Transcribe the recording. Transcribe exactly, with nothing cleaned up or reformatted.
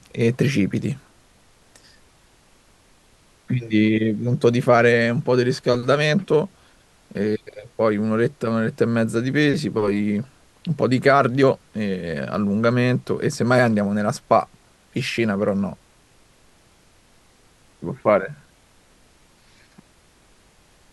e tricipiti. Quindi conto di fare un po' di riscaldamento, e poi un'oretta, un'oretta e mezza di pesi, poi un po' di cardio, e allungamento e semmai andiamo nella spa, piscina però no, si può fare.